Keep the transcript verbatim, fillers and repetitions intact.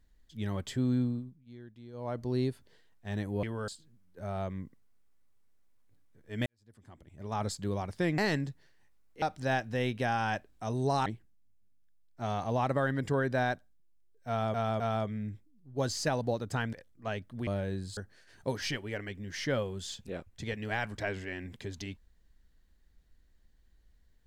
you know, a two-year deal, I believe, and it was, we were, um, it made us a different company. It allowed us to do a lot of things, and up that they got a lot, uh, a lot of our inventory that uh, um, was sellable at the time. Like we was, oh shit, we got to make new shows, yeah, to get new advertisers in because D.